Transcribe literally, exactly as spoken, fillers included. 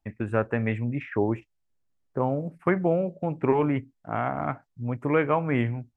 até mesmo de shows. Então, foi bom o controle, ah, muito legal mesmo.